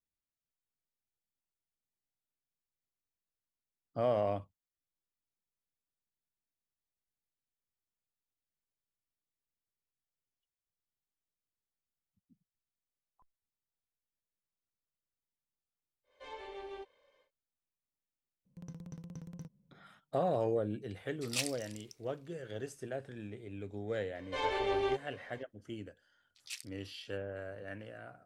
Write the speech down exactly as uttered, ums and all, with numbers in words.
اه اه. اه هو ال- الحلو ان هو يعني وجه غريزة القتل اللي اللي جواه، يعني بوجهها لحاجة مفيدة. مش آه، يعني